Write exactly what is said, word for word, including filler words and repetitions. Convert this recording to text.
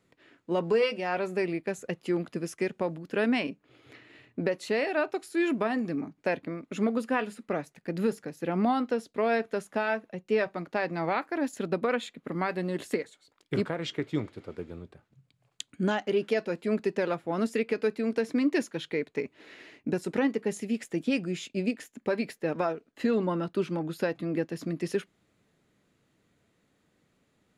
Labai geras dalykas atjungti viską ir pabūt ramiai. Bet čia yra toks su išbandymu. Tarkim, žmogus gali suprasti, kad viskas, remontas, projektas, ką atėjo penktadienio vakaras ir dabar aš iki pirmadienio ilsėsiuos. Ir ką reiškia atjungti tada, Genute? Na, reikėtų atjungti telefonus, reikėtų atjungtas mintis kažkaip tai. Bet supranti, kas įvyksta, jeigu iš, įvyksta, pavyksta, va, filmo metu žmogus atjungia tas mintis iš